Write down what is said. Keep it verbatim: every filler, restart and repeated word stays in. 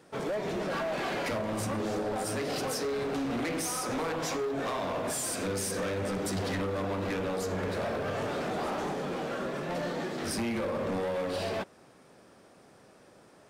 sechzehn Mix Martial Arts ist dreiundsiebzig Kilogramm und hier aus dem Metall. Sieger durch